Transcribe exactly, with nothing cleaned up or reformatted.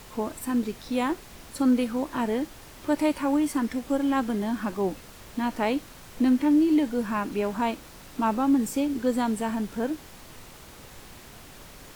सानरिखिया सन्देह आरो फोथायथावै सान्थौफोर लाबोनो हागौ, नाथाय नोंथांनि लोगोहा बेवहाय माबा मोनसे गोजाम जाहोनफोर